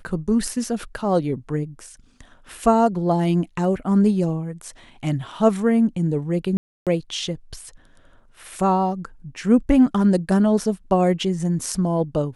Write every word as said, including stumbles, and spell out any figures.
cabooses of collier brigs, fog lying out on the yards and hovering in the rigging of great ships, fog drooping on the gunwales of barges and small boats.